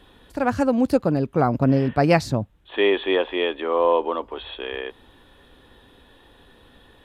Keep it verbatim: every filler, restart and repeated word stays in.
Has trabajado mucho con el clown, con el payaso. Sí, sí, así es. Yo, bueno, pues... Eh...